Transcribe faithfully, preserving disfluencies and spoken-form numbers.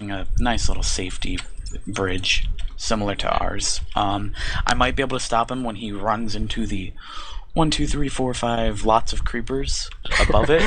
a nice little safety bridge similar to ours. Um, I might be able to stop him when he runs into the one, two, three, four, five lots of creepers above it.